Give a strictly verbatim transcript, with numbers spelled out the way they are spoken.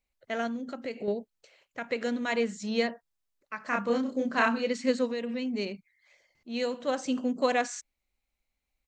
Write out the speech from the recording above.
ela nunca pegou, tá pegando maresia, acabando com o carro e eles resolveram vender. E eu tô assim com o coração